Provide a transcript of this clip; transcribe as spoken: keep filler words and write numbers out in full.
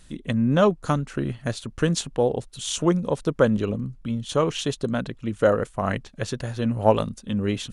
In no country has the principle of the swing of the pendulum been so systematically verified as it has in Holland in recent